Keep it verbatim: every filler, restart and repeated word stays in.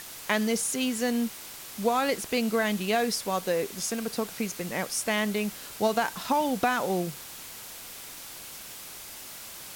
And this season, while it's been grandiose, while the, the cinematography's been outstanding, while that whole battle